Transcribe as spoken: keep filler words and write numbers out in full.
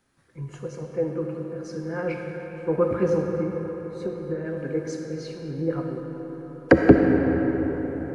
Une soixantaine d'autres personnages sont représentés, solidaires de l'expression de Mirabeau.